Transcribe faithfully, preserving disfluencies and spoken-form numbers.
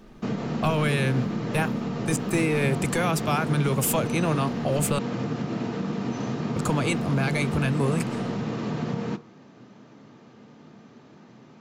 Og øh, ja, det, det, det gør også bare, at man lukker folk ind under overfladen. Og kommer ind og mærker en på en anden måde, ikke?